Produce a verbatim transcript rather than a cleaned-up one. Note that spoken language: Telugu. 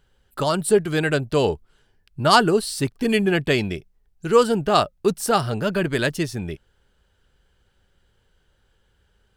కాన్సర్ట్ వినడంతో నాలో శక్తి నిండినట్టయింది, రోజంతా ఉత్సాహంగా గడిపేలా చేసింది.